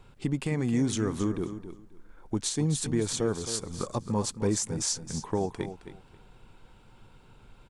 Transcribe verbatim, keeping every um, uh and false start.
He became a user of voodoo, which seems to be a service of the utmost baseness and cruelty.